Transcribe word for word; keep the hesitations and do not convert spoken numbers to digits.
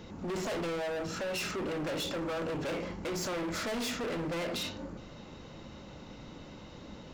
beside the fresh fruit and vegetable and veg, eh, sorry, fresh fruit and veg,